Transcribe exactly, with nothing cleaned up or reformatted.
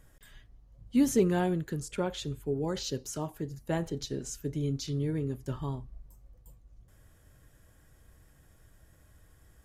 Using iron construction for warships offered advantages for the engineering of the hull.